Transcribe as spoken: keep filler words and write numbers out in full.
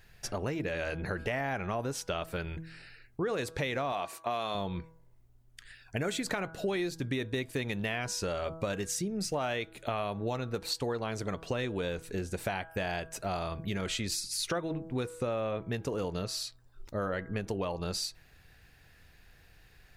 Aleida and her dad and all this stuff, and really has paid off. Um, I know she's kind of poised to be a big thing in NASA, but it seems like um, one of the storylines they're going to play with is the fact that, um, you know, she's struggled with uh, mental illness or uh, mental wellness.